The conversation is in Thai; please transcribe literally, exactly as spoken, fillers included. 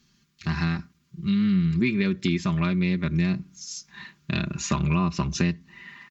นะฮะอืมวิ่งเร็วจีสองร้อยเมตรแบบเนี้ยเอ่อสองรอบสองเซต